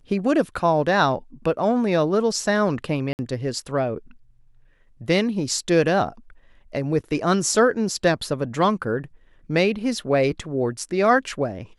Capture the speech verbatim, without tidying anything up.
He would have called out, but only a little sound came into his throat. Then he stood up, and with the uncertain steps of a drunkard, made his way towards the archway.